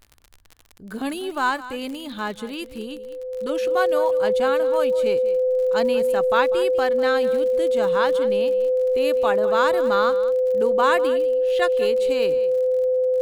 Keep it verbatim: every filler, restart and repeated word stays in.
ઘણીવાર તેની હાજરીથી દુશ્મનો અજાણ હોય છે, અને સપાટી પરના યુદ્ધજહાજને તે પળવારમાં ડુબાડી શકે છે.